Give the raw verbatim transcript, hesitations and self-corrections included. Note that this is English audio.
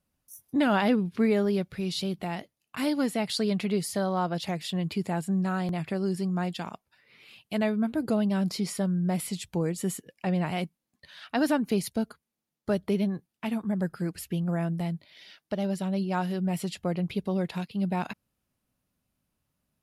No, I really appreciate that. I was actually introduced to the law of attraction in two thousand nine after losing my job. And I remember going on to some message boards. This, I mean, I I was on Facebook, but they didn't, I don't remember groups being around then, but I was on a Yahoo message board and people were talking about